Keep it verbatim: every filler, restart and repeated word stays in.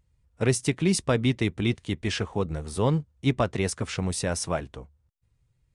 Растеклись побитые плитки пешеходных зон и по трескавшемуся асфальту.